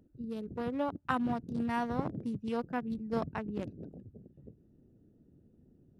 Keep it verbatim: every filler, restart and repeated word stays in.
y el pueblo amotinado pidió cabildo abierto.